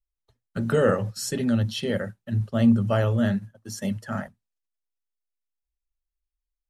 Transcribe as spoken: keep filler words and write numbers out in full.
A girl sitting on a chair and playing the violin at the same time.